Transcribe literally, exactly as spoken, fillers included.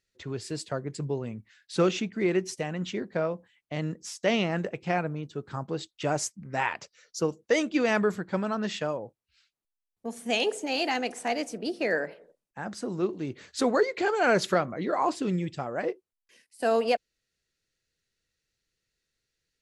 to assist targets of bullying. So she created Stand and Cheer Co. and Stand Academy to accomplish just that. So thank you, Amber, for coming on the show. Well, thanks, Nate. I'm excited to be here. Absolutely. So where are you coming at us from? You're also in Utah, right? So, yep.